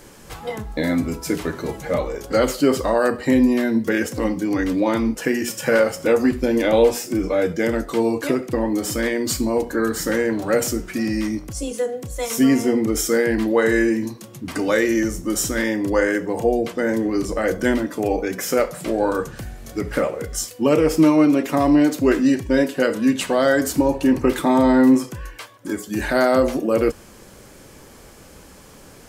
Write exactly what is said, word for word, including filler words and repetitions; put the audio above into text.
Yeah. And the typical pellet. That's just our opinion based on doing one taste test. Everything else is identical, yep. Cooked on the same smoker, same recipe. Seasoned the same Seasoned way. the same way, glazed the same way. The whole thing was identical except for the pellets. Let us know in the comments what you think. Have you tried smoking pecans? If you have, let us